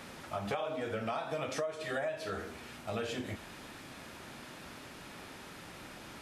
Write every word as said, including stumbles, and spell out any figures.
I'm telling you, they're not going to trust your answer unless you can